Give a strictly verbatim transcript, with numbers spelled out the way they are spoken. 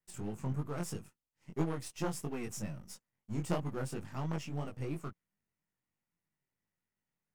tool from Progressive. It works just the way it sounds. You tell Progressive how much you want to pay for